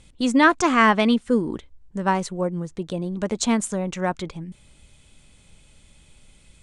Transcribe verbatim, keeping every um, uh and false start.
He's not to have any food, the vice warden was beginning, but the chancellor interrupted him.